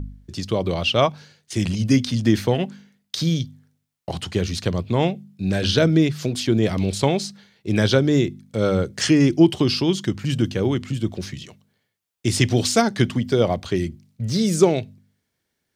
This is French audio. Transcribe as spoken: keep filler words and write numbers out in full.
cette histoire de rachat. C'est l'idée qu'il défend qui, en tout cas jusqu'à maintenant, n'a jamais fonctionné à mon sens et n'a jamais euh, créé autre chose que plus de chaos et plus de confusion. Et c'est pour ça que Twitter, après dix ans